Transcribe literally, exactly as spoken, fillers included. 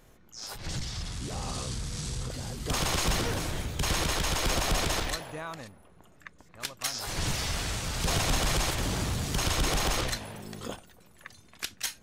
One down and hell if I know.